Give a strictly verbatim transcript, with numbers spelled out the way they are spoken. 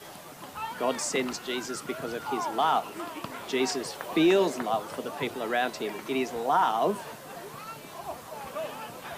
God sends Jesus because of his love. Jesus feels love for the people around him. It is love